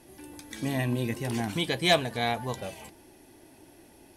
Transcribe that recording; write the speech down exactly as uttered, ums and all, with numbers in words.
แม่มีกระเทียมน้ำมีกระเทียมแล้วก็บวกกับ